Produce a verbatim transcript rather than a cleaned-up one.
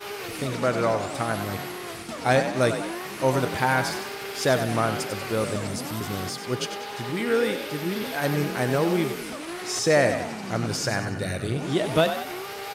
I think about it all the time. Like, I like over the past seven months of building this business, which did we really, did we, I mean, I know we've said I'm the salmon daddy. Yeah, but